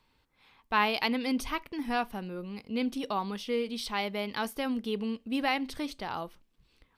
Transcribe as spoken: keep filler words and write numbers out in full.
Bei einem intakten Hörvermögen nimmt die Ohrmuschel die Schallwellen aus der Umgebung wie bei einem Trichter auf.